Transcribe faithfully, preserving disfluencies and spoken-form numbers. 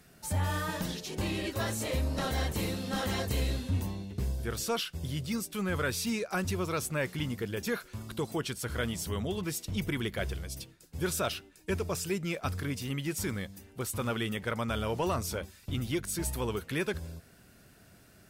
четыре два семь ноль один ноль один. Версаж – единственная в России антивозрастная клиника для тех, кто хочет сохранить свою молодость и привлекательность. Версаж – это последние открытия медицины, восстановление гормонального баланса, инъекции стволовых клеток,